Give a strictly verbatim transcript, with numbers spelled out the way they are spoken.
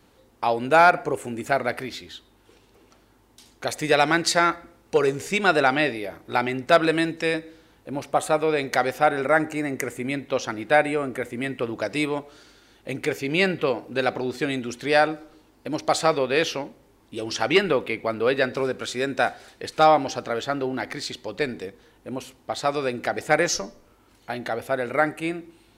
ahondar, profundizar la crisis. Castilla-La Mancha, por encima de la media, lamentablemente hemos pasado de encabezar el ranking en crecimiento sanitario, en crecimiento educativo, en crecimiento de la producción industrial, hemos pasado de eso, y aun sabiendo que cuando ella entró de presidenta estábamos atravesando una crisis potente, hemos pasado de encabezar eso a encabezar el ranking